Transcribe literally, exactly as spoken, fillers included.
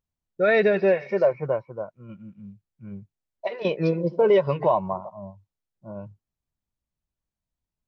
对对对，是的，是的，是的，嗯嗯嗯嗯。哎，你你你涉猎很广吗？嗯嗯